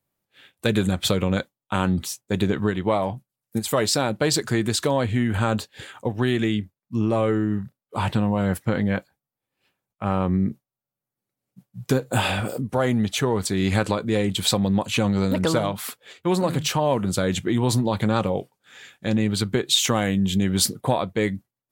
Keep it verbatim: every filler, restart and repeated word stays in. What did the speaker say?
They did an episode on it, and they did it really well. It's very sad. Basically, this guy who had a really low, I don't know way of putting it, um, the uh, brain maturity. He had like the age of someone much younger than like himself. He wasn't like a child in his age, but he wasn't like an adult. And he was a bit strange, and he was quite a big